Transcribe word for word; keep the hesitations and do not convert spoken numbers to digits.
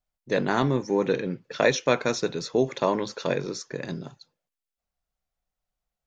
Der Name wurde in "Kreissparkasse des Hochtaunuskreises" geändert.